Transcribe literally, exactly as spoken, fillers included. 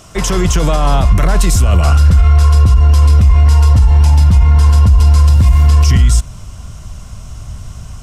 Čovičová, Bratislava.